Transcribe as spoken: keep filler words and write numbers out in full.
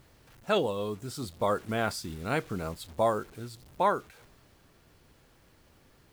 Hello, this is Bart Massey, and I pronounce Bart as Bart.